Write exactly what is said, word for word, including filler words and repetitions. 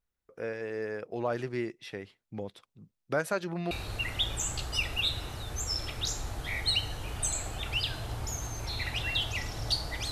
eee, olaylı bir şey mod. Ben sadece bu mo-